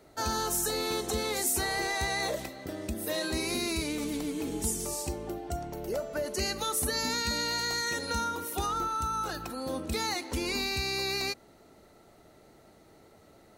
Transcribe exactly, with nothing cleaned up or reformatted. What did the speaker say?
Assim de ser feliz, eu perdi você, não foi porque quis.